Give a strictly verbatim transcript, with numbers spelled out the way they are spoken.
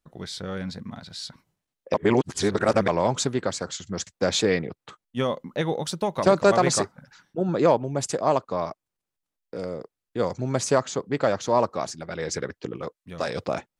kuvissa jo ensimmäisessä. Topi luulit siitä Gratamella, onko se vikas jaksossa myöskin tämä Shane juttu? Joo, eiku, onko se toka se vika vai vika? Mun, joo, mun mielestä se alkaa, öö, joo, mun mielestä se jakso, vika jakso alkaa sillä väliin selvittelyllä tai jotain.